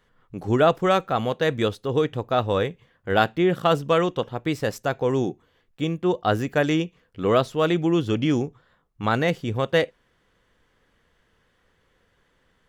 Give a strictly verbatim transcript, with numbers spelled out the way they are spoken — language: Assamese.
ঘূৰা-ফুৰা কামতে ব্যস্ত হৈ থকা হয় ৰাতিৰ সাঁজ বাৰু তথাপি চেষ্টা কৰোঁ কিন্তু আজিকালি ল'ৰা-ছোৱালীবোৰো যদিও মানে সিহঁতে